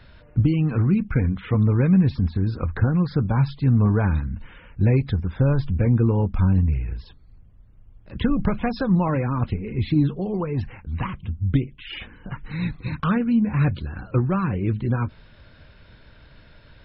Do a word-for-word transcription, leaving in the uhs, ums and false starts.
being a reprint from the reminiscences of Colonel Sebastian Moran, late of the first Bangalore pioneers. To Professor Moriarty, she's always that bitch. Irene Adler arrived in our